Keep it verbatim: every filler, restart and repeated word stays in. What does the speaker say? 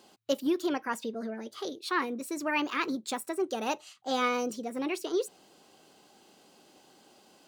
If you came across people who are like, hey, Sean, this is where I'm at, and he just doesn't get it, and he doesn't understand you.